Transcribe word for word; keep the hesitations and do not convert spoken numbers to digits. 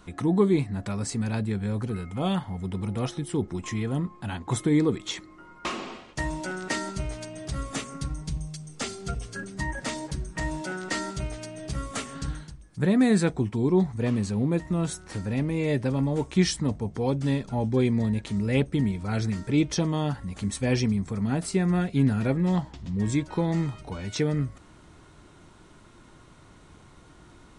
I krugovi na talasima Radio Beograda dva, ovu dobrodošlicu upućuje vam Ranko Stojilović. Vreme je za kulturu, vreme je za umetnost, vreme je da vam ovo kišno popodne obojimo nekim lepim i važnim pričama, nekim svežim informacijama i naravno muzikom koja će vam